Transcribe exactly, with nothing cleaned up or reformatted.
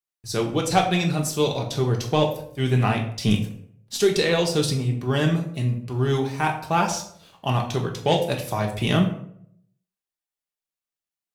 So what's happening in Huntsville October twelfth through the nineteenth? Straight to Ale is hosting a Brim and Brew hat class on October twelfth at five p m